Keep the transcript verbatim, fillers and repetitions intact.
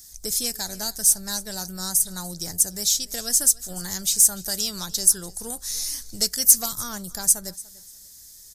de fiecare dată să meargă la dumneavoastră în audiență. Deși trebuie să spunem și să întărim acest lucru, de câțiva ani Casa de